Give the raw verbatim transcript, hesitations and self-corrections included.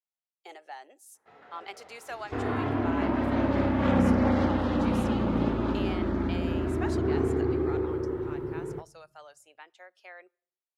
in events. Um, and to do so, I'm joined by Juicy and a special guest that we brought onto the podcast, also a fellow Sea Venture, Karen